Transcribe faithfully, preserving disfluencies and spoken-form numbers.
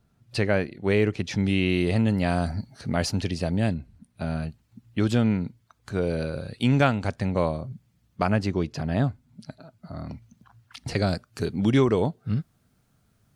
제가 왜 이렇게 준비했느냐 그 말씀드리자면 어, 요즘 그 인강 같은 거 많아지고 있잖아요. 어, 제가 그 무료로 음?